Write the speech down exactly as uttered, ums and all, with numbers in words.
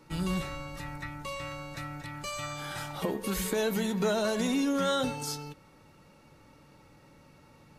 Mm. Hope if everybody runs